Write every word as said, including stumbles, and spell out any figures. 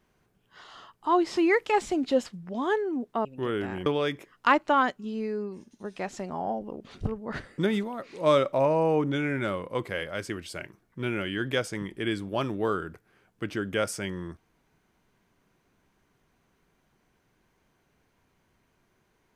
Oh, so you're guessing just one of what do you mean? So like, I thought you were guessing all the, the words. No, you are. Uh, oh, no, no, no. Okay, I see what you're saying. No, no, no. You're guessing it is one word, but you're guessing...